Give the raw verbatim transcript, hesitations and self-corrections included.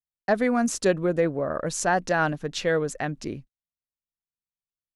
Everyone stood where they were or sat down if a chair was empty.